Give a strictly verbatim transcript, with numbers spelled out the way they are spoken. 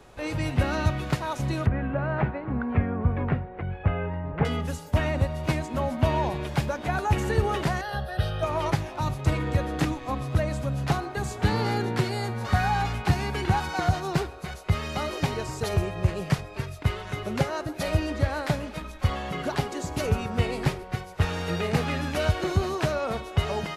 Baby love, I'll still be loving you. When this planet is no more, the galaxy will have its star. I'll take you to a place with understanding. Love, baby love, oh, you saved me. Love and danger, God just gave me. Baby love, oh.